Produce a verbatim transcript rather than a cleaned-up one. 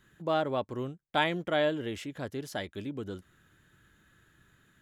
bar वापरून time trial रेशी खातीर सायकली बदल